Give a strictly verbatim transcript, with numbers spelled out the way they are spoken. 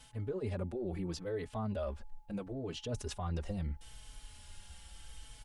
and Billy had a bull he was very fond of, and the bull was just as fond of him.